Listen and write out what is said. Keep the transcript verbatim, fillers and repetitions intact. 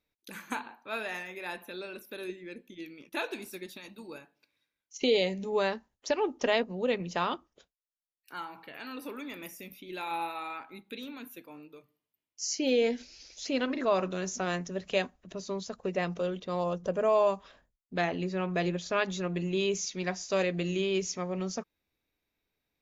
Va bene, grazie, allora spero di divertirmi. Tra l'altro ho visto che ce n'è due. Sì, due. Se non tre pure, mi sa. Ah, ok, eh, non lo so, lui mi ha messo in fila il primo e il secondo. Sì, sì, non mi ricordo onestamente perché è passato un sacco di tempo dall'ultima volta, però belli, sono belli, i personaggi sono bellissimi, la storia è bellissima, fanno un sacco